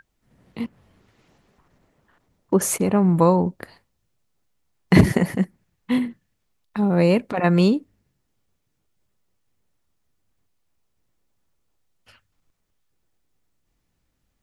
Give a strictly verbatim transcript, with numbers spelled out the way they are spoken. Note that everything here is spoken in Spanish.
Pusieron Vogue. A ver, para mí,